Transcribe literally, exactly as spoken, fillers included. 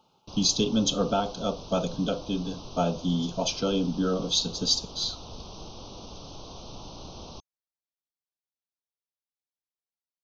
These statements are backed up by the conducted by the Australian Bureau of Statistics.